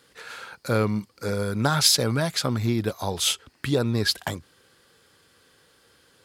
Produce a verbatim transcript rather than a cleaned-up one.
Um, uh, naast zijn werkzaamheden als pianist en